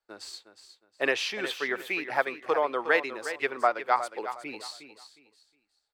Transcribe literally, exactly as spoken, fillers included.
and as shoes for your feet, having put on the readiness given by the gospel of peace.